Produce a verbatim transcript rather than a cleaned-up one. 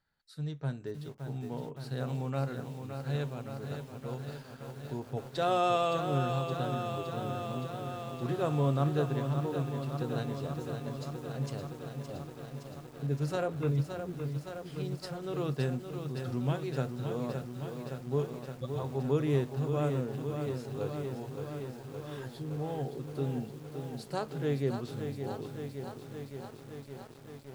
순위반대 조금 뭐 서양 문화를 타협하는 거다. 바로 그 복장을 하고 다니는 거잖아요. 우리가 뭐 남자들이 한복을 직접 다니지 않지 않지. 근데 그 사람들은 이 사람들은 흰 천으로 된 두루마기 같은 뭐 하고 머리에 터반을 머리에 써가지고 아주 뭐 어떤 스타트rek의 무슨